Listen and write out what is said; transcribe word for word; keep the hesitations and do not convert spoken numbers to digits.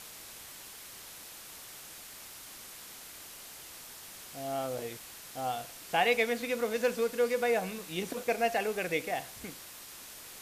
हाँ भाई। हाँ, सारे केमिस्ट्री के प्रोफेसर सोच रहे हो कि भाई हम ये सब करना चालू कर दे क्या